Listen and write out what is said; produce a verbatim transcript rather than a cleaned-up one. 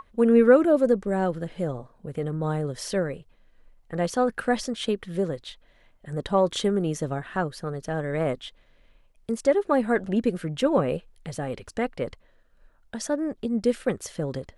When we rode over the brow of the hill within a mile of Surrey, and I saw the crescent-shaped village and the tall chimneys of our house on its outer edge, instead of my heart leaping for joy, as I had expected, a sudden indifference filled it.